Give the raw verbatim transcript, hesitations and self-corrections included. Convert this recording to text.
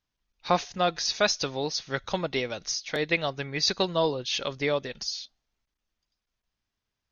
Hoffnag's festivals were comedy events trading on the musical knowledge of the audience.